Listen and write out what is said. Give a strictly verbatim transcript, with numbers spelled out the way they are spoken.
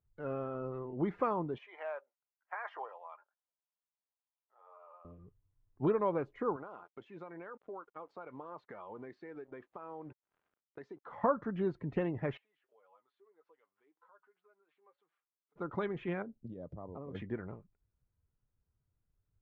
uh, we found that she had hash oil on her. Uh, we don't know if that's true or not, but she's on an airport outside of Moscow, and they say that they found, they say cartridges containing hashish oil. I'm assuming that's like a vape cartridge then that she must have, they're claiming she had? Yeah, probably. I don't know if she did or not.